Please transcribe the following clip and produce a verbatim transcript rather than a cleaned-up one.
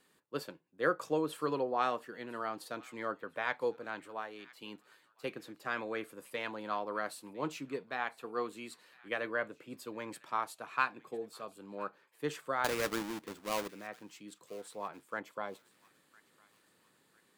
listen, they're closed for a little while if you're in and around Central New York. They're back open on July eighteenth, taking some time away for the family and all the rest. And once you get back to Rosie's, you got to grab the pizza, wings, pasta, hot and cold subs, and more. Fish Friday every week as well with the mac and cheese, coleslaw, and French fries.